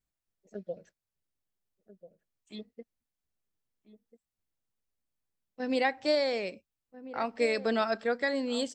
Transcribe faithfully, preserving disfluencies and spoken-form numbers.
Esos dos, esos dos. Sí, sí. Pues mira que, Pues mira aunque, bueno, que, creo que al inicio